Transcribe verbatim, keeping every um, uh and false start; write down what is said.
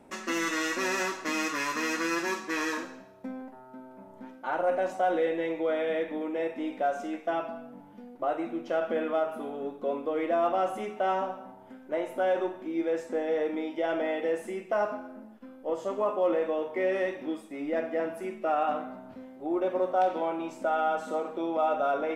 Arrakasta lehenengo egunetik hasita, baditu txapel batzuk ondo irabazita, naizta eduki beste mila merezita, oso guapo legoke guztiak jantzita, gure protagonista sortu badale.